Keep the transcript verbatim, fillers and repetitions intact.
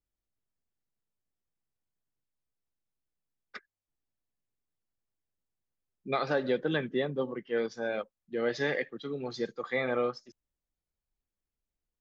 No, o sea, yo te lo entiendo porque, o sea, yo a veces escucho como ciertos géneros